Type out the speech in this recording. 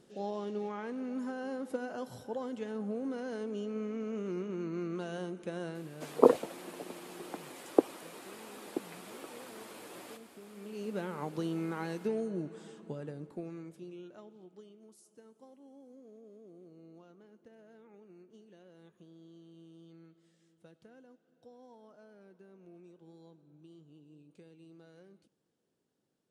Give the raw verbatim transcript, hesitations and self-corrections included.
قالوا عنها فأخرجهما مما كان لبعض عدو ولكم في الأرض مستقر ومتاع إلى حين فتلقى آدم من ربه كلمات